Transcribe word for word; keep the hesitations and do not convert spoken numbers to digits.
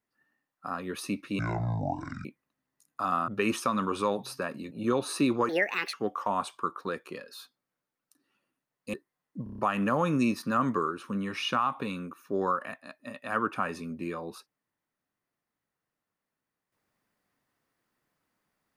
uh, your C P M, uh, based on the results that you, you'll see what your actual cost per click is. And by knowing these numbers, when you're shopping for a- advertising deals,